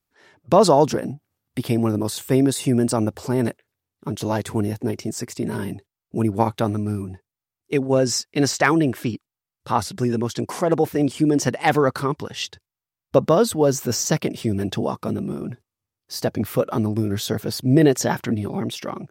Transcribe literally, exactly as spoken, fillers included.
Buzz Aldrin became one of the most famous humans on the planet on July twentieth, nineteen sixty-nine, when he walked on the moon. It was an astounding feat, possibly the most incredible thing humans had ever accomplished. But Buzz was the second human to walk on the moon, stepping foot on the lunar surface minutes after Neil Armstrong.